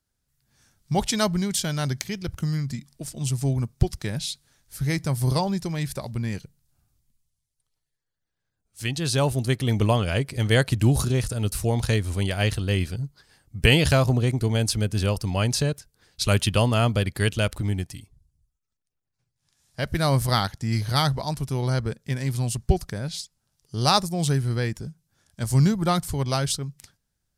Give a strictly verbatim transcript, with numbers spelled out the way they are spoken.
Mocht je nou benieuwd zijn naar de GridLab community of onze volgende podcast, vergeet dan vooral niet om even te abonneren. Vind je zelfontwikkeling belangrijk en werk je doelgericht aan het vormgeven van je eigen leven? Ben je graag omringd door mensen met dezelfde mindset? Sluit je dan aan bij de GridLab community. Heb je nou een vraag die je graag beantwoord wil hebben in een van onze podcasts? Laat het ons even weten. En voor nu bedankt voor het luisteren.